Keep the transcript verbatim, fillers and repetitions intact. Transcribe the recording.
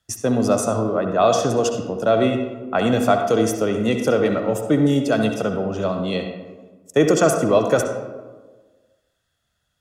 systému zasahujú aj ďalšie zložky potravy a iné faktory, z ktorých niektoré vieme ovplyvniť a niektoré bohužiaľ nie. V tejto časti Worldcast